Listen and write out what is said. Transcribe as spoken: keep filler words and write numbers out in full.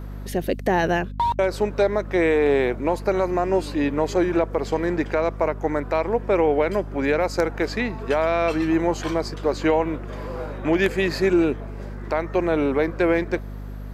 afectada. Es un tema que no está en las manos y no soy la persona indicada para comentarlo, pero bueno, pudiera ser que sí. Ya vivimos una situación muy difícil tanto en el veinte veinte